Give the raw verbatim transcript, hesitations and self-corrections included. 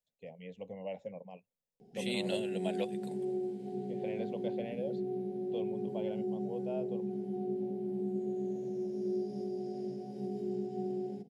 que a mí es lo que me parece normal. Lo sí, no, es lo más lógico. Que generes lo que generes, todo el mundo pague la misma cuota, todo el mundo...